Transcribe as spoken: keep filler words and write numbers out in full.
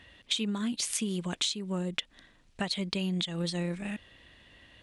She might see what she would, but her danger was over.